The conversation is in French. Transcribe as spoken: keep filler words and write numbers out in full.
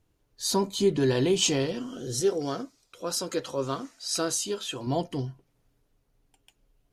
Sentier de la Léchère, zéro un, trois cent quatre-vingts Saint-Cyr-sur-Menthon